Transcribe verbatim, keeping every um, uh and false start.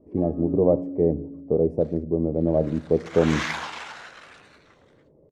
Ináč Mudrovačke, v ktorej sa dnes budeme venovať výsledkom